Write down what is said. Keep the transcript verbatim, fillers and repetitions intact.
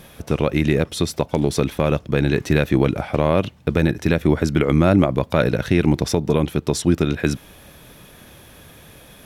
الرأي أبسوس تقلص الفارق بين الائتلاف والأحرار بين الائتلاف وحزب العمال مع بقاء الأخير متصدرا في التصويت للحزب